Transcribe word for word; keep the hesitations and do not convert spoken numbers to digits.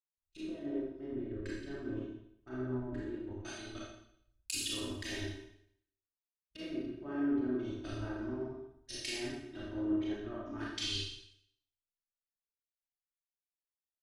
Cere me miyo jami ma nongo ni oballe icoyo kene. Eni kwano jami lamal mo keken labongo tyen dok man.